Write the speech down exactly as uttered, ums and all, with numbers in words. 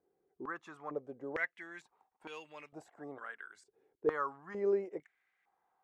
Rich is one of the directors, Phil one of the screenwriters. They are really